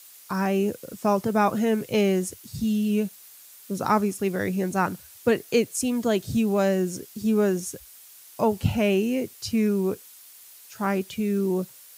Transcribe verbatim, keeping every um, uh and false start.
I felt about him is he was obviously very hands-on, but it seemed like he was he was okay to try to